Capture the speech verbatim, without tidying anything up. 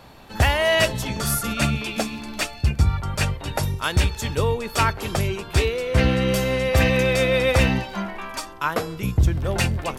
Can't you see? I need to know if I can make it. I need to know what